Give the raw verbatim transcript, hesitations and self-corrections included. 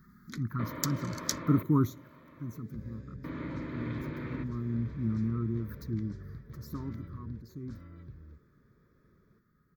inconsequential. But of course, then something happens. And it's a timeline, you know, narrative to to solve the problem, to save